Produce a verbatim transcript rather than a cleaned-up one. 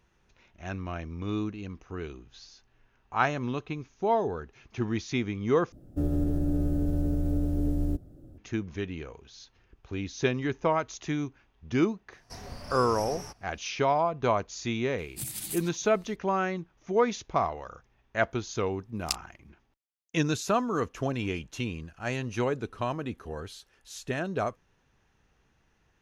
and my mood improves. I am looking forward to receiving your YouTube videos. Please send your thoughts to Duke Earl at shaw dot c a in the subject line Voice Power, Episode nine. In the summer of twenty eighteen, I enjoyed the comedy course Stand Up